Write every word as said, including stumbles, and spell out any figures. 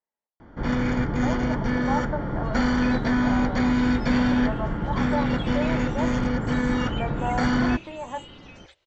لما تكون الدنيا هادية